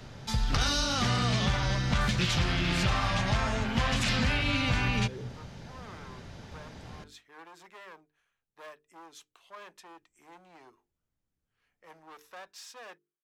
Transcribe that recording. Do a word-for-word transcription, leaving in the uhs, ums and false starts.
Oh, the trees are almost green. Here it is again, that is planted in you. And with that said,